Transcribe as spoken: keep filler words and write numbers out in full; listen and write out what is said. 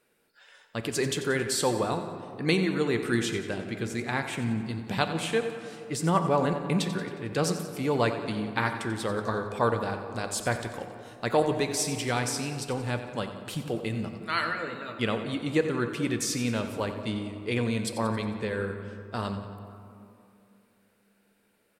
Like, it's integrated so well. It made me really appreciate that, because the action in Battleship is not well in integrated. It doesn't feel like the actors are, are a part of that, that spectacle. Like, all the big C G I scenes don't have, like, people in them. Not really, no. You know, you, you get the repeated scene of, like, the aliens arming their, um,